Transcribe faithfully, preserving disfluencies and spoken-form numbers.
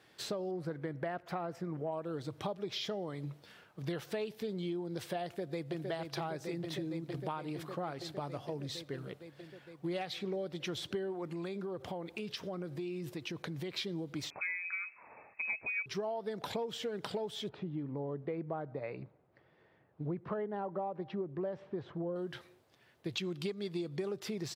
souls that have been baptized in water as a public showing of their faith in you and the fact that they've been baptized into the body of Christ by the Holy Spirit. We ask you, Lord, that your Spirit would linger upon each one of these, that your conviction would be draw them closer and closer to you, Lord, day by day. We pray now, God, that you would bless this word, that you would give me the ability to